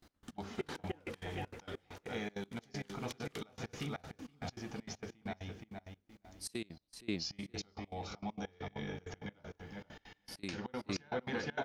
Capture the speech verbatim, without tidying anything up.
Uf, eh, no sé si conoces la cecina, no sé si tenéis cecina ahí. Sí, sí. Sí, eso es como jamón de ternera. Sí, pero bueno, pues sí. Ya, mira, ya